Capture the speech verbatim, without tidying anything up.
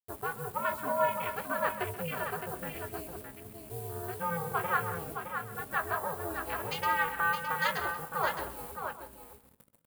ก็มาช่วยเนี่ยมาช่วยแบบเป็นเกี่ยวกับขอทำขอทำมาจับแล้วอุ้มอย่างเงี้ยไม่ได้ไม่ได้แต่สด